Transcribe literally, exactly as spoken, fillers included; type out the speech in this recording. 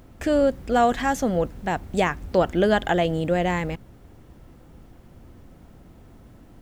คือเราถ้าสมมติแบบอยากตรวจเลือดอะไรงี้ด้วยได้ไหม